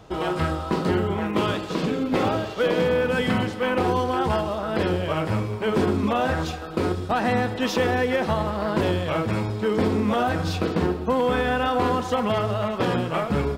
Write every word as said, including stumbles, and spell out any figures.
Too much, too much. Well, you spent all my money. Too much. I have to share your honey. Too much. When I want some loving.